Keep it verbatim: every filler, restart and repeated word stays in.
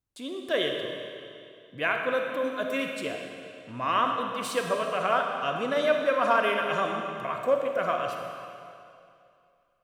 चिन्तयतु, व्याकुलत्वम् अतिरिच्य माम् उद्दिश्य भवतः अविनयव्यवहारेण अहं प्रकोपितः अस्मि।